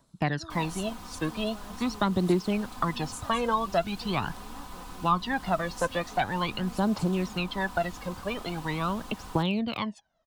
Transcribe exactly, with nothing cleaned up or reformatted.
that is crazy, spooky, goosebump-inducing, or just plain old W T F. While Drew covers subjects that relate in some tenuous nature but is completely real, explained, and